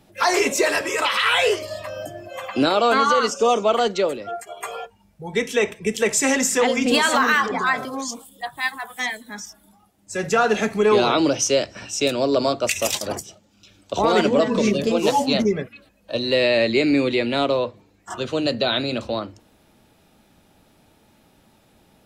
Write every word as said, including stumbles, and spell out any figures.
حيت يا نبيره حي. نارو آه. نزل سكور برا الجوله. وقلت لك قلت لك سهل تسويه. يلا عادي عادي مو غيرها بغيرها. سجاد الحكم الاول. يا عمرو حسين حسين والله ما قصرت. اخوان بربكم ضيفوا لنا حسين اليمي واليم نارو، ضيفوا لنا الداعمين اخوان.